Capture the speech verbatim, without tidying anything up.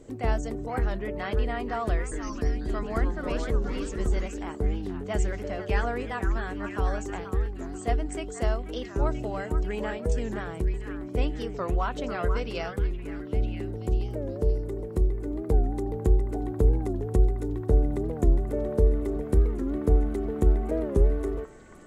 one thousand four hundred ninety-nine dollars. For more information, please visit us at desertito gallery dot com or call us at seven six zero, eight four four, three nine two nine. Thank you for watching our video.